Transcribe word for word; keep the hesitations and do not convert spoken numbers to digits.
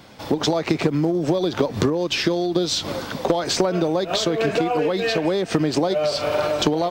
Looks like he can move well. He's got broad shoulders, quite slender legs, so he can keep the weights away from his legs to allow